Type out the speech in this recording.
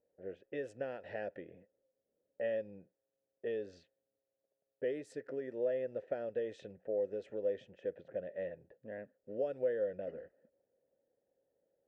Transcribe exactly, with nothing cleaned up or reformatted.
is not happy and is basically laying the foundation for this relationship is going to end. Right. One way or another.